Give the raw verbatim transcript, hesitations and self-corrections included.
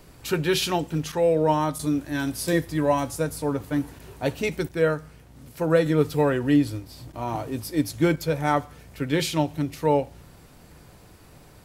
traditional control rods and, and safety rods, that sort of thing. I keep it there for regulatory reasons. Uh, it's, it's good to have traditional control